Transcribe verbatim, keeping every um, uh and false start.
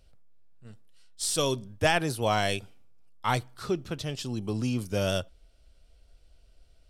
So that is why I could potentially believe the